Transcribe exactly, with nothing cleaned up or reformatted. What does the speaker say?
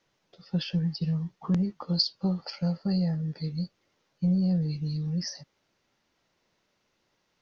Dufashe urugero kuri Gospel Flava ya mbere yari yabereye muri Serena